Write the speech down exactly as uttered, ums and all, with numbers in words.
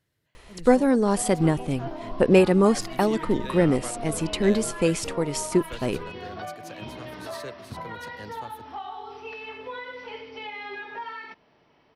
His brother-in-law said nothing, but made a most eloquent grimace as he turned his face toward his soup plate.